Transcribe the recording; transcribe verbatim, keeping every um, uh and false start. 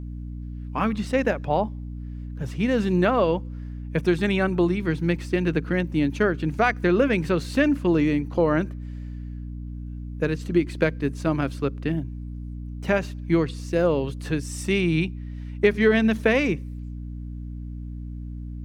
Why would you say that, Paul? Because he doesn't know if there's any unbelievers mixed into the Corinthian church. In fact, they're living so sinfully in Corinth that it's to be expected some have slipped in. Test yourselves to see if you're in the faith.